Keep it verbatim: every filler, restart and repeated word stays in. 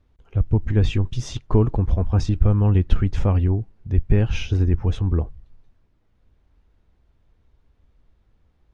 La population piscicole comprend principalement les truites fario, des perches et des poissons blancs.